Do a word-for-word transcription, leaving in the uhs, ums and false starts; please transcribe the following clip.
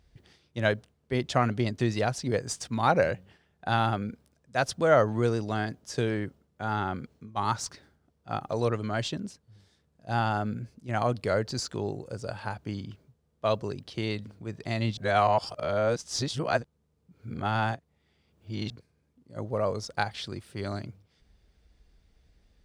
you know, be, trying to be enthusiastic about this tomato, um, that's where I really learned to um, mask uh, a lot of emotions. Um, you know, I would go to school as a happy, bubbly kid with energy. Oh, uh, my, he, you know, what I was actually feeling.